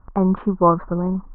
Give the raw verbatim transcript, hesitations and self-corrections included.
And she was willing.